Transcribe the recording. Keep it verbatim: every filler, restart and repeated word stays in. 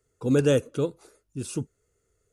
Come detto, il supporto